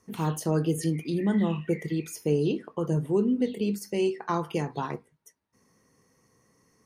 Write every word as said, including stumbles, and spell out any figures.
Fahrzeuge sind immer noch betriebsfähig oder wurden betriebsfähig aufgearbeitet.